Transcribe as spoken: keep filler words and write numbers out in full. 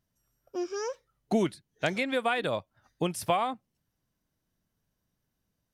Mhm. Gut, dann gehen wir weiter. Und zwar